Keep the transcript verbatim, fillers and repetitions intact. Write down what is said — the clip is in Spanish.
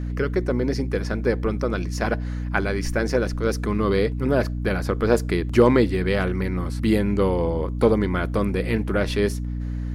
Creo que también es interesante de pronto analizar a la distancia las cosas que uno ve. Una de las sorpresas que yo me llevé, al menos viendo todo mi maratón de Entourage, es